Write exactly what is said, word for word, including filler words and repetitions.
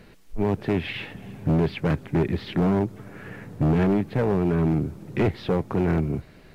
آتش نسبت به اسلام نمیتوانم احسا کنم